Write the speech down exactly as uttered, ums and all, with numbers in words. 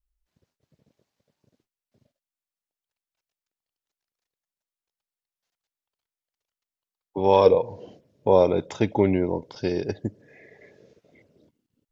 Voilà. Voilà, très connu, donc très...